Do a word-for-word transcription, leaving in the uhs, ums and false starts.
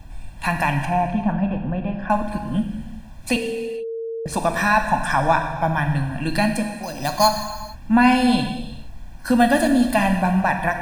ทางการแพทย์ที่ทำให้เด็กไม่ได้เข้าถึงสิทธิสุขภาพของเขาอะประมาณหนึ่งหรือการเจ็บป่วยแล้วก็ไม่คือมันก็จะมีการบำบัดรัก